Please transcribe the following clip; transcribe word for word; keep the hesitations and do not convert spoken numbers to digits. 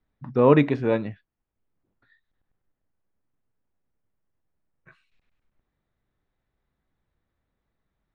computador y que se dañe.